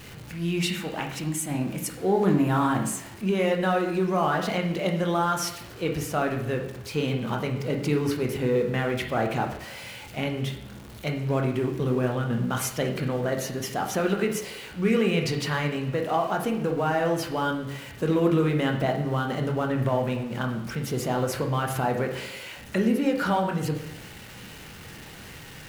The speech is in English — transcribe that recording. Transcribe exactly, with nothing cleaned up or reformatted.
Beautiful acting scene. It's all in the eyes. Yeah, no, you're right. And and the last episode of the ten, I think, uh, deals with her marriage breakup, and and Roddy Llewellyn and Mustique and all that sort of stuff. So look, it's really entertaining. But I, I think the Wales one, the Lord Louis Mountbatten one, and the one involving um, Princess Alice were my favourite. Olivia Colman is a